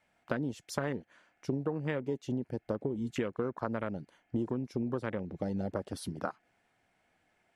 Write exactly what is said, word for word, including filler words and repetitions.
북한이 십사일 중동 해역에 진입했다고 이 지역을 관할하는 미군 중부사령부가 이날 밝혔습니다.